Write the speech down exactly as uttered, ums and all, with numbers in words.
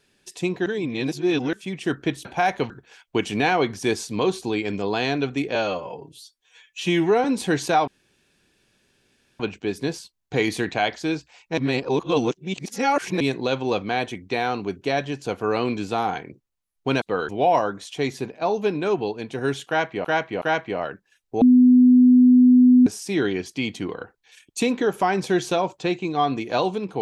tinkering in the future pitched pack of which now exists mostly in the land of the elves. She runs her salvage business, pays her taxes, and may a level of magic down with gadgets of her own design. Whenever wargs chase an elven noble into her scrapyard, scrapyard, scrapyard, a serious detour. Tinker finds herself taking on the elven court